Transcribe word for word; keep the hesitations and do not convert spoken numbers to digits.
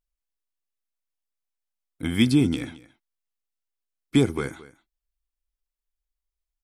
Введение. Первое.